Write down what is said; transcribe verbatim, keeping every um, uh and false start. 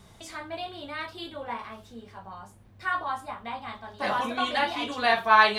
ฉันไม่ได้มีหน้าที่ดูแล ไอ ที ค่ะบอสถ้าบอสอยากได้งานตอนนี้แต่คุณมีหน้าที่ดูแลไฟล์ไง